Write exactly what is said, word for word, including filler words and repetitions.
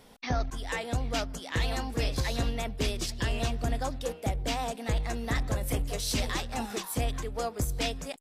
Healthy, I am wealthy, I am rich, I am that bitch. I am gonna go get that bag, and I am not gonna take your shit. I am protected, well respected.